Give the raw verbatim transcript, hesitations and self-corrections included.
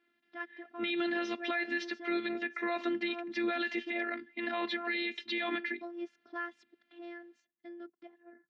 Niemann has applied this to proving the Grothendieck duality theorem in algebraic geometry. He clasped hands and looked at her.